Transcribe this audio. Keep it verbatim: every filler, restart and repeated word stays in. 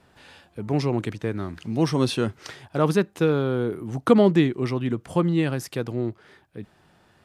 Bonjour mon capitaine. Bonjour monsieur. Alors vous êtes, euh, vous commandez aujourd'hui le premier escadron